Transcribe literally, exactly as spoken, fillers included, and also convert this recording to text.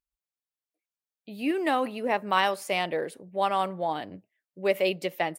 You know you have Miles Sanders one-on-one with a defensive